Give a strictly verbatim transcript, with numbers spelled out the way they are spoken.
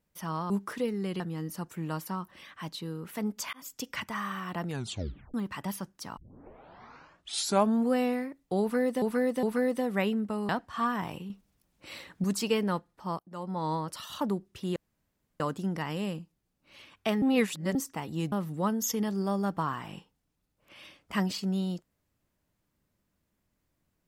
우쿨렐레를 하면서 불러서 아주 fantastic하다라면서 을 받았었죠. Somewhere over the over the over the rainbow up high. 무지개 넘어 넘어 저 높이 어딘가에 and mirrors that you love once in a lullaby. 당신이